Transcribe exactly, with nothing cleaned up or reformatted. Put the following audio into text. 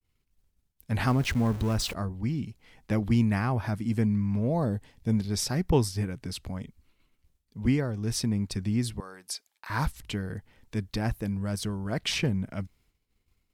And how much more blessed are we that we now have even more than the disciples did at this point. We are listening to these words after the death and resurrection of